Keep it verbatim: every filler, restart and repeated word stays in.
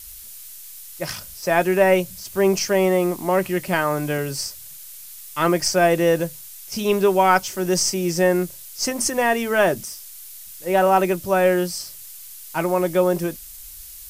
Saturday, spring training, mark your calendars. I'm excited. Team to watch for this season, Cincinnati Reds. They got a lot of good players. I don't want to go into it